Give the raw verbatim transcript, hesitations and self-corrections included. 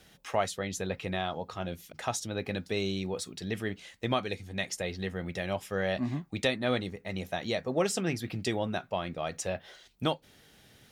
price range they're looking at, what kind of customer they're going to be, what sort of delivery. They might be looking for next day delivery and we don't offer it. Mm-hmm. We don't know any of any of that yet. But what are some of the things we can do on that buying guide to not